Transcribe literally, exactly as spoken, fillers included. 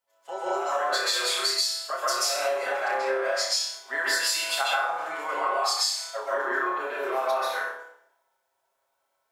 Full hardware accessories, front and side impact airbags, rear seat child door locks, a rear window defroster.